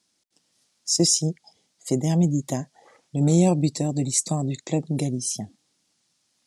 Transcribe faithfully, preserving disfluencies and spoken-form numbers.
Ceci fait d'Hermedita le meilleur buteur de l'histoire du club galicien.